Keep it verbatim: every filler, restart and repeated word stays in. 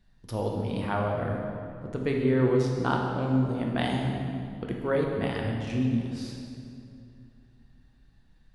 Told me, however, that the big ear was not only a man, but a great man and genius.